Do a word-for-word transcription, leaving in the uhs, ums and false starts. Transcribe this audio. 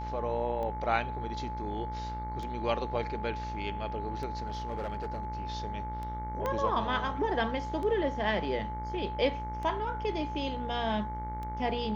farò Prime come dici tu, così mi guardo qualche bel film, perché ho visto che ce ne sono veramente tantissimi. Ho No, no, ma bisogno. ah, guarda, ha messo pure le serie. Sì, e fanno anche dei film eh, carini.